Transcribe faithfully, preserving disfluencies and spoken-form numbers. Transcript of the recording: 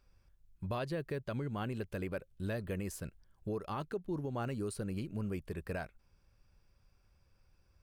பாஜக தமிழ் மாநிலத் தலைவர் ல கணேசன் ஓர் ஆக்கப்பூர்வமான யோசனையை முன்வைத்திருக்கிறார்.